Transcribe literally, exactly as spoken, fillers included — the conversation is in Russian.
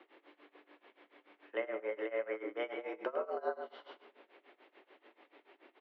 Левый, левый берег Дона.